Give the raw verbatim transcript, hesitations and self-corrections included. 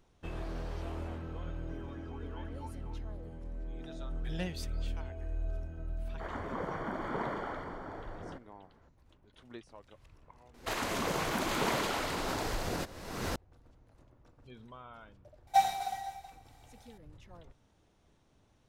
We're losing Charlie. Fuck. Missing en... de tout blé sur le corps. He's mine. Securing Charlie.